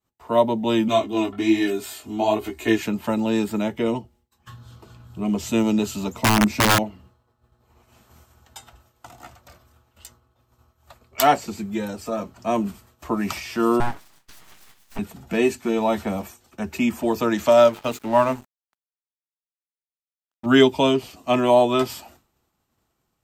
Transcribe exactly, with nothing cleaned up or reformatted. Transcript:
probably not going to be as modification friendly as an Echo. And I'm assuming this is a clamshell. That's just a guess. I, I'm pretty sure it's basically like a, a T four thirty-five Husqvarna. Real close under all this.